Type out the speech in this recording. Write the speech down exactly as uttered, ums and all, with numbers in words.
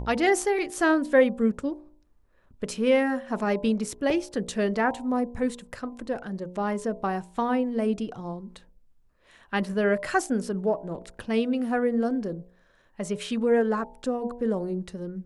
I dare say it sounds very brutal, but here have I been displaced and turned out of my post of comforter and adviser by a fine lady aunt, and there are cousins and what not claiming her in London, as if she were a lapdog belonging to them.